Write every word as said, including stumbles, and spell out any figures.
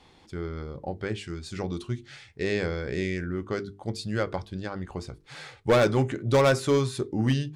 euh, empêche euh, ce genre de truc et, euh, et le code continue à appartenir à Microsoft. Voilà, donc dans la sauce, oui,